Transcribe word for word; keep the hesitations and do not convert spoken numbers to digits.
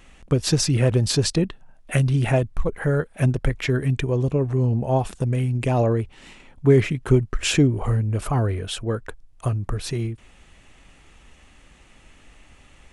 But Sissy had insisted, and he had put her and the picture into a little room off the main gallery where she could pursue her nefarious work unperceived.